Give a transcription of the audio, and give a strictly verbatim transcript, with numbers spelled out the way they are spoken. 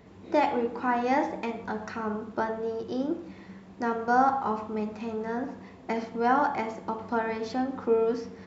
that requires an accompanying number of maintenance as well as operation crews